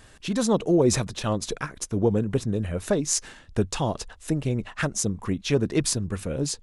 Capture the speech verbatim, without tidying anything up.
She does not always have the chance to act the woman written in her face, the tart, thinking, handsome creature that Ibsen prefers.